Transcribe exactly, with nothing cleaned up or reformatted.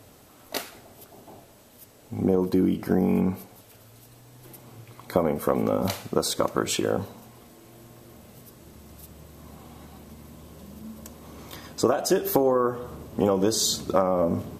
mildewy green coming from the, the scuppers here. So that's it for, you know, this um,